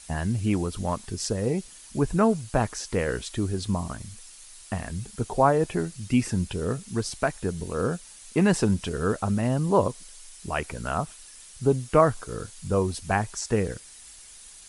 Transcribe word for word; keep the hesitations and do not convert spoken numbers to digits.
and he was wont to say, with no backstairs to his mind, and the quieter, decenter, respectabler, innocenter a man looked, like enough, the darker those backstairs.